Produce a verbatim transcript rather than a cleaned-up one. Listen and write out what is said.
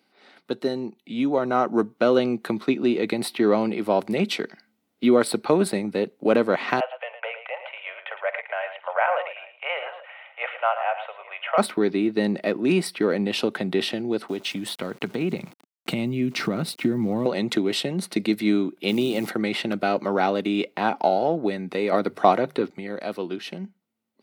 But then you are not rebelling completely against your own evolved nature. You are supposing that whatever has been baked into you to recognize morality is, if not absolutely trustworthy, then at least your initial condition with which you start debating. Can you trust your moral intuitions to give you any information about morality at all when they are the product of mere evolution?